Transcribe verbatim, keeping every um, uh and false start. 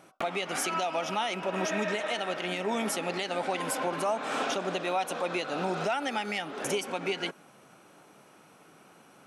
Победа всегда важна, потому что мы для этого тренируемся, мы для этого ходим в спортзал, чтобы добиваться победы. Но в данный момент здесь победы